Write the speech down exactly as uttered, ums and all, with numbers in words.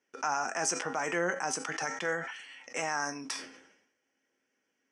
uh, as a provider, as a protector, and